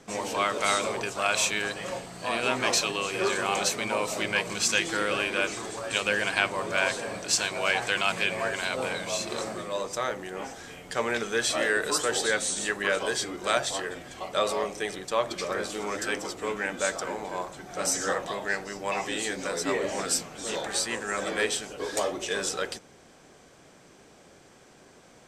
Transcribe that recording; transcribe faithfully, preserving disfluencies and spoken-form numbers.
More firepower than we did last year, and you know, that makes it a little easier. Honestly, we know if we make a mistake early, that you know they're going to have our back in the same way. If they're not hitting, we're going to have theirs. So. We do it all the time, you know. Coming into this year, especially after the year we had this last year, that was one of the things we talked about. Is we want to take this program back to Omaha. That's the kind of program we want to be, and that's how we want to be perceived around the nation. Is a